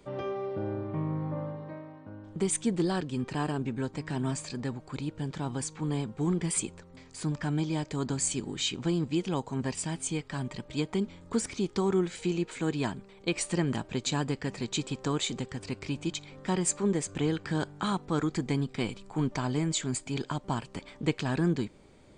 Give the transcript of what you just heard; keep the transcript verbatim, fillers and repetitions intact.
Deschid larg intrarea în biblioteca noastră de bucurii pentru a vă spune bun găsit! Sunt Camelia Teodosiu și vă invit la o conversație ca între prieteni cu scriitorul Filip Florian, extrem de apreciat de către cititori și de către critici, care spun despre el că a apărut de nicăieri, cu un talent și un stil aparte, declarându-i